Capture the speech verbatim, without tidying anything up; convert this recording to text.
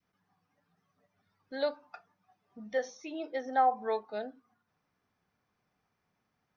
Look, the seam is now broken.